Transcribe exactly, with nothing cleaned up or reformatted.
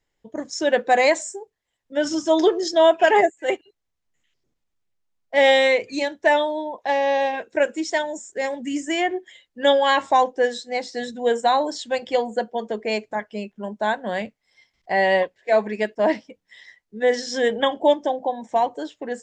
O professor aparece, mas os alunos não aparecem. Uh, e então, uh, pronto, isto é um, é um dizer, não há faltas nestas duas aulas, se bem que eles apontam quem é que está, quem é que não está, não é? Uh, porque é obrigatório, mas uh, não contam como faltas, por assim